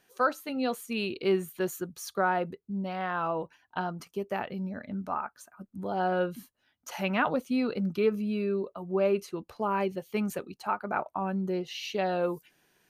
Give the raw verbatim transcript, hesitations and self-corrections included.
first thing you'll see is the subscribe now um, to get that in your inbox. I would love to hang out with you and give you a way to apply the things that we talk about on this show